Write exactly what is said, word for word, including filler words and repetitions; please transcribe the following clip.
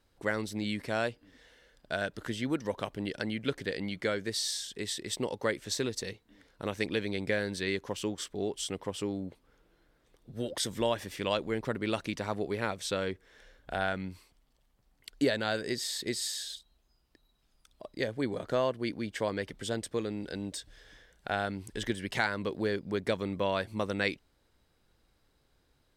grounds in the U K, uh, because you would rock up and, you, and you'd look at it and you go, this is it's not a great facility. And I think living in Guernsey across all sports and across all walks of life, if you like, we're incredibly lucky to have what we have. So, um, yeah, no, it's it's yeah, we work hard. We we try and make it presentable and and um, as good as we can, but we're we're governed by Mother Nature.